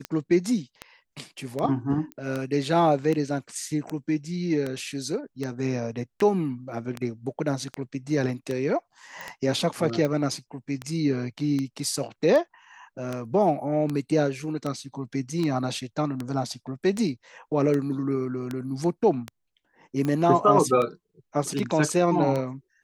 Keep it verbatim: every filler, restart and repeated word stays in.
encyclopédies, tu vois. Mm-hmm. Euh, des gens avaient des encyclopédies euh, chez eux. Il y avait euh, des tomes avec des, beaucoup d'encyclopédies à l'intérieur. Et à chaque fois ouais. qu'il y avait une encyclopédie euh, qui, qui sortait, euh, bon, on mettait à jour notre encyclopédie en achetant de nouvelles encyclopédies ou alors le, le, le, le nouveau tome. Et maintenant, ça, en, bah, en ce qui concerne... Euh,